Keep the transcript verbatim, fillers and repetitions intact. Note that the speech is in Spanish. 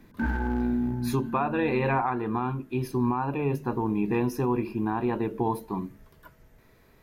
Su padre era alemán y su madre estadounidense originaria de Boston.